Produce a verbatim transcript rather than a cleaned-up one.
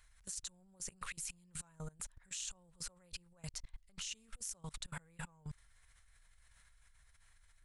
The storm was increasing in violence, her shawl was already wet, and she resolved to hurry home.